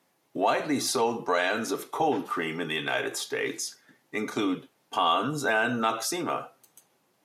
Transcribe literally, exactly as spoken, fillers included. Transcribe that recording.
Widely sold brands of cold cream in the United States include Pond's and Noxzema.